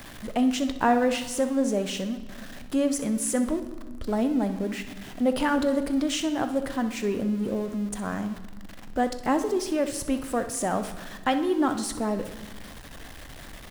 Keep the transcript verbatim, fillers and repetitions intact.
of ancient Irish civilization gives in simple, plain language an account of the condition of the country in the olden time. But as it is here to speak for itself, I need not describe it.